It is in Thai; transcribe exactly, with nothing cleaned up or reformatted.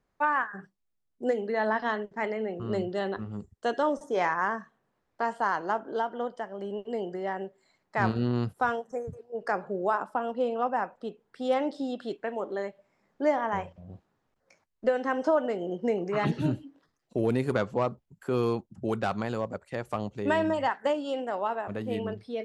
ว่าหนึ่งเดือนละกันภายในหนึ่งอืมหนึ่งเดือนอ่ะอืมจะต้องเสียประสาทรับรับรสจากลิ้นหนึ่งเดือนอืกับฟัมงเพลงกับหูอ่ะฟังเพลงแล้วแบบผิดเพี้ยนคีย์ผิดไปหมดเลยเรื่องอะไรโอ้โหโดนทำโทษหนึ่งหนึ่งเดือน หูนี่คือแบบว่าคือหูดับไหมหรือว่าแบบแค่ฟังเพลงไม่ไม่ดับได้ยินแต่ว่าแบบเพลงพอได้ยินมันเพี้ยน